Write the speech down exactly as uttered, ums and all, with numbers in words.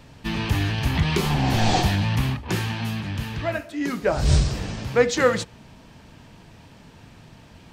Credit to you guys. Make sure we